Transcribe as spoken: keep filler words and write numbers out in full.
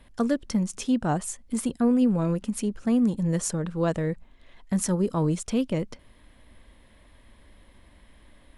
A Lipton's T-Bus is the only one we can see plainly in this sort of weather, and so we always take it.